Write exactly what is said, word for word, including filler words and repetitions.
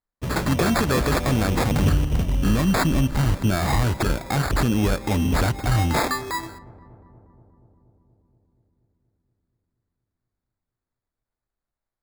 Event Online kommen. Menschen und Partner heute achtzehn Uhr in Sat eins.